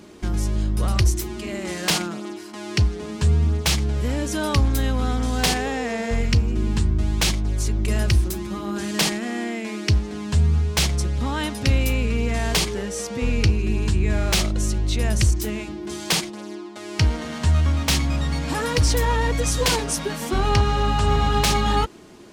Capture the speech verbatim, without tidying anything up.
Walks to get off. There's only one way to get from point A to point B at the speed you're suggesting. I tried this once before.